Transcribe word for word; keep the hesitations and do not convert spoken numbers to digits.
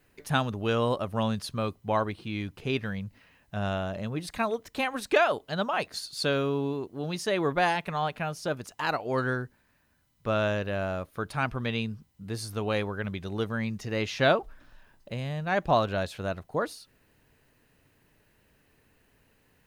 Time with Will of Rolling Smoke Barbecue Catering, uh, and we just kind of let the cameras go and the mics. So when we say we're back and all that kind of stuff, it's out of order. But uh, for time permitting, this is the way we're going to be delivering today's show. And I apologize for that, of course.